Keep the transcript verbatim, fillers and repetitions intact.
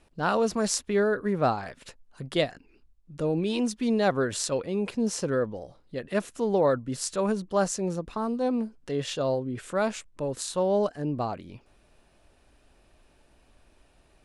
Now is my spirit revived. Again, though means be never so inconsiderable, yet if the Lord bestow his blessings upon them, they shall refresh both soul and body.